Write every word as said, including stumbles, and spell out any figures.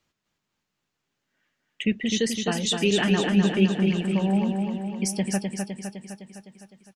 Typisches Beispiel einer unbeweglichen Form ist der Verkehr.